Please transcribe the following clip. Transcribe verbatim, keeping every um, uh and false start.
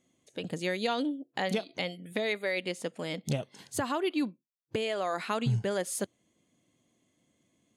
because you're young and yep. and very, very disciplined. Yep. So how did you build or how do you build a